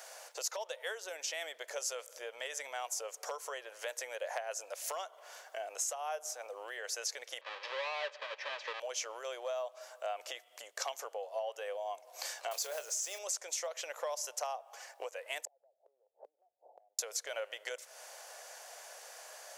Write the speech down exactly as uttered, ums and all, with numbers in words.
So it's called the Airzone Chamois because of the amazing amounts of perforated venting that it has in the front, and the sides, and the rear. So it's going to keep you dry, it's going to transfer moisture really well, um, keep you comfortable all day long. Um, so it has a seamless construction across the top with an antibacterial treatment, so it's going to be good.